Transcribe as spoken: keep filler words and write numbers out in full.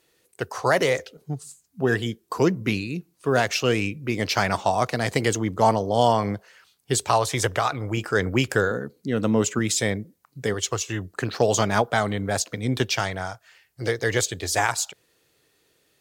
the credit where he could be for actually being a China hawk. And I think as we've gone along, his policies have gotten weaker and weaker. You know, the most recent, they were supposed to do controls on outbound investment into China, and they're, they're just a disaster.